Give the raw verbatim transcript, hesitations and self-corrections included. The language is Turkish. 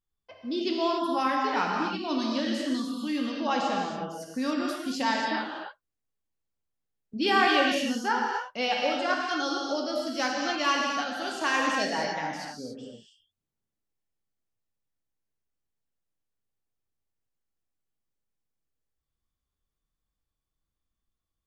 Bir limon vardı ya, bir limonun yarısının suyunu bu aşamada sıkıyoruz pişerken. Diğer yarısını da e, ocaktan alıp oda sıcaklığına geldikten sonra servis ederken sıkıyoruz.